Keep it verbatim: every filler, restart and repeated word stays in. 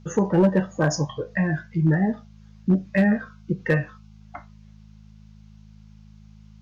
font un interface entre air et mer ou air et terre.